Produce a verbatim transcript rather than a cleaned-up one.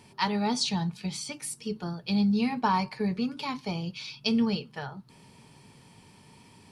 at a restaurant for six people in a nearby Caribbean cafe in Waiteville.